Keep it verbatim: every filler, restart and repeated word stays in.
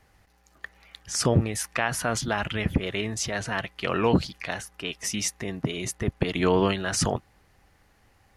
Son escasas las referencias arqueológicas que existen de este período en la zona.